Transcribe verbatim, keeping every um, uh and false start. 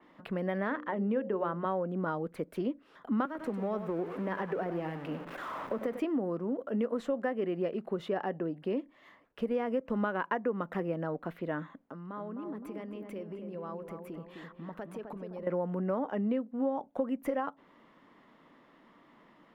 Kĩmenana nĩ ũndũ wa mawoni ma ũteti magatũmwo thũ na andũ arĩa angĩ. Ũteti mũũru nĩ ũcũngagĩrĩria ikuũ cia andũ aingĩ, kĩrĩa gĩtũmaga andũ makagĩa na ũkabira. Mawoni matiganĩte thĩinĩ wa ũteti mabatiĩ kũmenyererwo mũno nĩguo kũgitĩra